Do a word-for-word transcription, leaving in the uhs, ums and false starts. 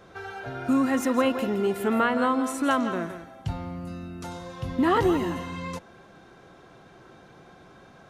Who has awakened me from my long slumber? Nadia!